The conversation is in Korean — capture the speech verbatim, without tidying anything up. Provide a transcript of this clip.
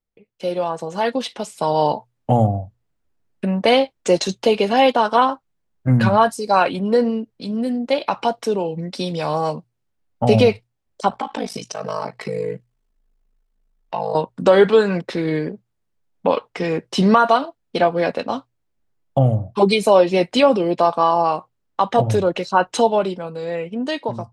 데려와서 살고 싶었어. 어, 근데 이제 주택에 살다가 음, 강아지가 있는, 있는데 아파트로 옮기면 어, 되게 답답할 수 있잖아. 그, 어, 넓은 그, 뭐, 그 뒷마당이라고 해야 되나? 어, 거기서 이제 뛰어놀다가 아파트로 어. 이렇게 갇혀버리면은 힘들 것 음.